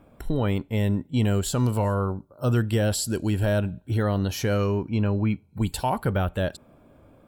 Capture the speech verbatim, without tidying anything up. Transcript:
point, and you know, some of our other guests that we've had here on the show, you know, we we talk about that.